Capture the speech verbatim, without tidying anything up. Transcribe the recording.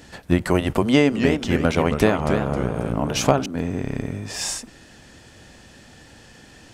d'écurie des pommiers, mais qui est majoritaire euh, dans le cheval. Mais